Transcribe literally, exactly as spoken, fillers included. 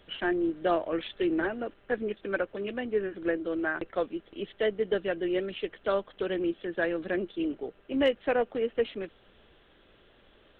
zaproszeni do Olsztyna. No, pewnie w tym roku nie będzie ze względu na COVID i wtedy dowiadujemy się, kto które miejsce zajął w rankingu. I my co roku jesteśmy